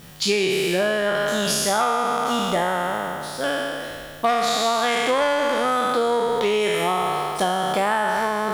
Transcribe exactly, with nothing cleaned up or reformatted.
Dieu qui sort, qui danse, on serait au grand opéra, tant qu'avant